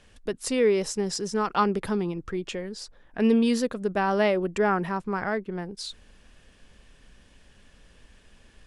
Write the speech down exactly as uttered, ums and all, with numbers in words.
But seriousness is not unbecoming in preachers, and the music of the ballet would drown half my arguments.